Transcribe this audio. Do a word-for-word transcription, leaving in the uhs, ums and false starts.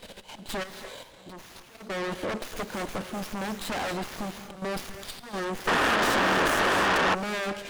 pictures the struggle with obstacles of whose nature I received the most curious impression in the surrounding world,